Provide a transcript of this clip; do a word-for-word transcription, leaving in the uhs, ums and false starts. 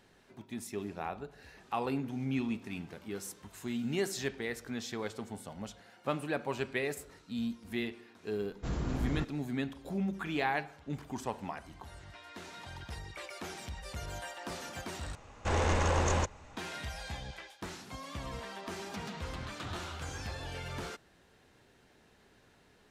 potencialidade, além do mil e trinta, esse, porque foi nesse G P S que nasceu esta função. Mas vamos olhar para o G P S e ver uh, movimento a movimento como criar um percurso automático.